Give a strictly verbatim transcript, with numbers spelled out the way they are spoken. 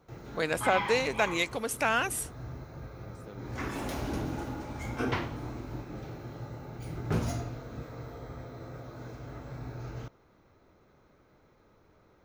Buenas tardes, Daniel, ¿cómo estás? Buenas tardes, bien, ¿y tú?